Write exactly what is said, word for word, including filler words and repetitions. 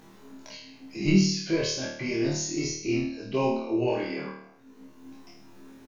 His first appearance is in Dog Warrior.